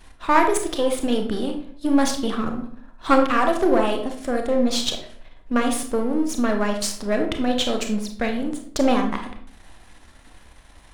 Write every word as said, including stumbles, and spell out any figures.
Hard as the case may be, you must be hung, hung out of the way of further mischief. My spoons, my wife's throat, my children's brains demand that.